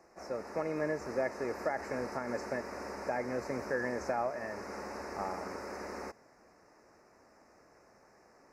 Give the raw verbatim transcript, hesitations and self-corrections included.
So twenty minutes is actually a fraction of the time I spent diagnosing, figuring this out, and um,